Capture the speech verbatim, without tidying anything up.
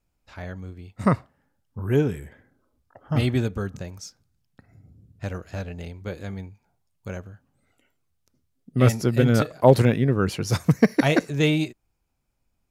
entire movie. Huh. Really? Huh. Maybe the bird things had a, had a name, but I mean, whatever. Must and, have been an to, alternate universe or something. I they